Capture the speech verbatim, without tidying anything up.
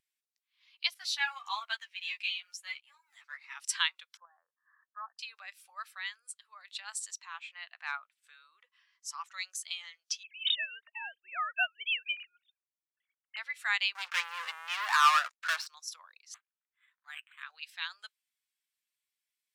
It's the show all about the video games that you'll never have time to play. Brought to you by four friends who are just as passionate about food, soft drinks, and T V shows as we are about video games. Every Friday we bring you a new hour of personal stories, like how we found the